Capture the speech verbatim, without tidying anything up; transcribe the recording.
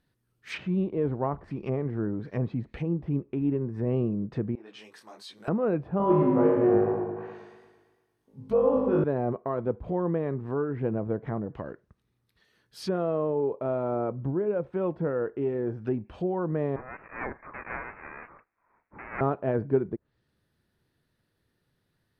She is Roxy Andrews, and she's painting Aiden Zane to be the Jinx Monsoon. I'm going to tell you right now, both of them are the poor man version of their counterpart. So, uh, Brita Filter is the poor man, not as good at the